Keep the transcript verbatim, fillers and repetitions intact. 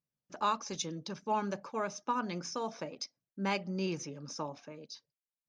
oxygen to form the corresponding sulfate, magnesium sulfate.